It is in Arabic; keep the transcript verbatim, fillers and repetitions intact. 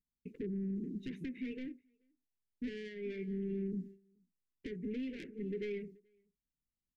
يكون مش أحسن حاجة. ف- يعني طب ليه بقى من البداية؟